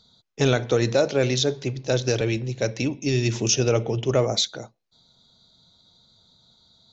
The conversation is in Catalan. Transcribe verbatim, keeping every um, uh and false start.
En l'actualitat realitza activitats de reivindicatiu i de difusió de la cultura basca.